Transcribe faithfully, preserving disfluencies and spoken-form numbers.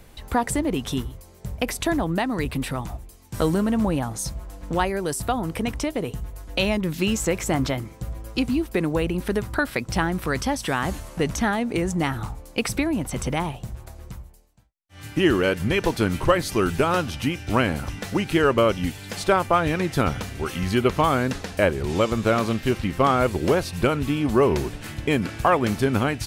proximity key, external memory control, aluminum wheels, wireless phone connectivity, and V six engine. If you've been waiting for the perfect time for a test drive, the time is now. Experience it today. Here at Napleton Chrysler Dodge Jeep Ram, we care about you. Stop by anytime. We're easy to find at eleven thousand fifty-five West Dundee Road in Arlington Heights.